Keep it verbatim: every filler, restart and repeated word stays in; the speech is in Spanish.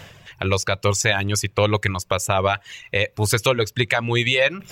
a los catorce años y todo lo que nos pasaba, eh, pues esto lo explica muy bien.